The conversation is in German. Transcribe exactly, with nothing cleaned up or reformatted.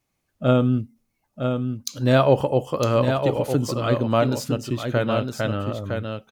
Ähm, ähm, naja, auch auch, äh, ja, auch die auch, Offense auch, im Allgemeinen ist natürlich keine keine keine